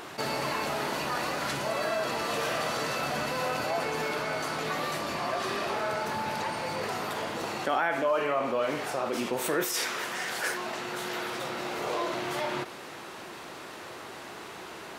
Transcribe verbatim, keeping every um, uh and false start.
No, I have no idea where I'm going, so how about you go first?